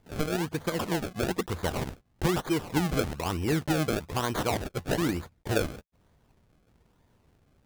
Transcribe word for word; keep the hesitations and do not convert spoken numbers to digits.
Post-it, waren hier, der Plan,